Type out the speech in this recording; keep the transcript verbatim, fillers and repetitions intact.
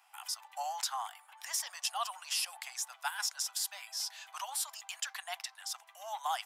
of all time. This image not only showcased the vastness of space, but also the interconnectedness of all life